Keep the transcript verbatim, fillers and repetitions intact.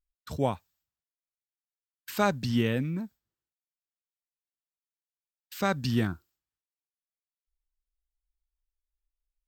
trois. Fabienne, Fabien.